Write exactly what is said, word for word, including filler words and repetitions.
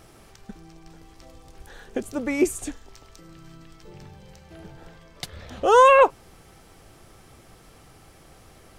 It's the beast. Ah!